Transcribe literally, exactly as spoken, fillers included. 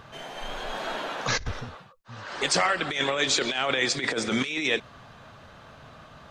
It's hard to be in a relationship nowadays because the media